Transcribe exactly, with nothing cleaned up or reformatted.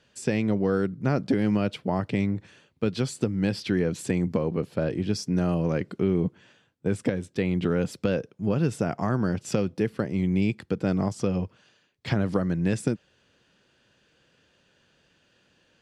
saying a word, not doing much, walking, but just the mystery of seeing Boba Fett. You just know, like, ooh, this guy's dangerous. But what is that armor? It's so different and unique, but then also kind of reminiscent.